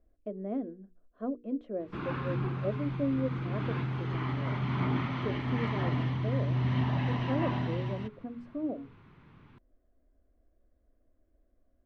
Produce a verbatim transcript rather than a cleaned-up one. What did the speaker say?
And then, how interested were you everything which happens to him here? If he has her, he'll tell it to you when he comes home.